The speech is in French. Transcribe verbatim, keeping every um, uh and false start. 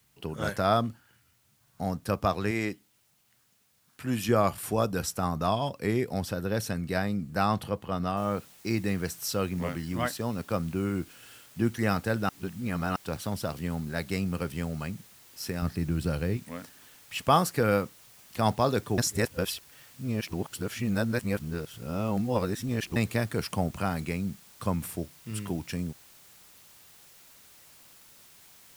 autour de ouais. la table. On t'a parlé plusieurs fois de standards et on s'adresse à une gang d'entrepreneurs et d'investisseurs immobiliers ouais. aussi. Ouais. On a comme deux, deux clientèles. Dans de toute façon, ça revient au, la game revient au même. C'est entre les deux oreilles. Ouais. Puis je pense que quand on parle de co je suis une on m'a signé cinq ans que je comprends la game comme il faut, mm. du coaching.